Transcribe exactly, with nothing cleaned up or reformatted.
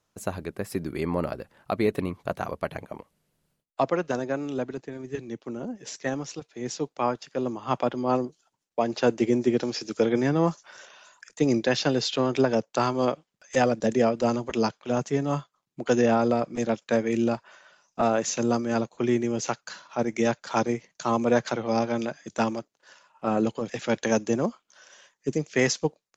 සහගත සිදුවීම් මොනවාද? අපි එතනින් කතාව පටන් ගමු. අපිට දැනගන්න ලැබිලා තියෙන විදිහට නිපුණ ස්කෑමර්ස්ලා Facebook පාවිච්චි කරලා මහා පරිමාණ වංචා දිගින් දිගටම සිදු කරගෙන යනවා. ඉතින් ඉන්ටර්නැෂනල් රෙස්ටොරන්ට්ලා ගත්තාම එයාලා දැඩි අවධානයකට ලක් වෙලා තියෙනවා. මොකද එයාලා මේ රටට ඇවිල්ලා ඉස්සෙල්ලාම එයාලා කුලී නිවසක් හරි ගයක් හරි කාමරයක් හරි හොයාගන්න ඉතාමත් ලොකු එෆර්ට් එකක් දෙනවා. ඉතින් Facebook